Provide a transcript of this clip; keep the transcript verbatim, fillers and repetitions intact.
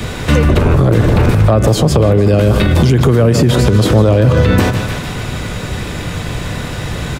Allez. Ah, attention, ça va arriver derrière. Je vais cover ici parce que ça vient souvent derrière.